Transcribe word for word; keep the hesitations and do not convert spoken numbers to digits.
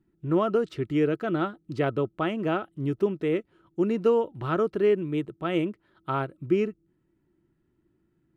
ᱱᱚᱣᱟ ᱫᱚ ᱪᱷᱟᱹᱴᱭᱟᱹᱨ ᱟᱠᱟᱱᱟ ᱡᱟᱫᱚᱵᱽ ᱯᱟᱭᱮᱝ ᱟᱜ ᱧᱩᱛᱩᱢ ᱛᱮ, ᱩᱱᱤ ᱫᱚ ᱵᱷᱟᱨᱚᱛ ᱨᱮᱱ ᱢᱤᱫ ᱯᱟᱭᱮᱝ ᱟᱨ ᱵᱤᱨ